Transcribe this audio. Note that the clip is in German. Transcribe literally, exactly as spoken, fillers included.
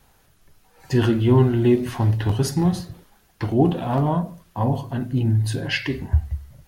Die Region lebt vom Tourismus, droht aber auch an ihm zu ersticken.